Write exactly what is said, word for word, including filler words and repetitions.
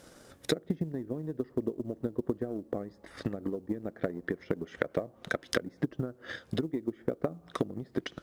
W trakcie zimnej wojny doszło do umownego podziału państw na globie na kraje pierwszego świata, kapitalistyczne, drugiego świata, komunistyczne.